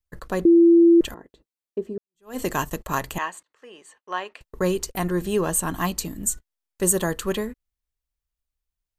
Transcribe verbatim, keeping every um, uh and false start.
by Art. If you enjoy the Gothic podcast, please like, rate, and review us on iTunes. Visit our Twitter,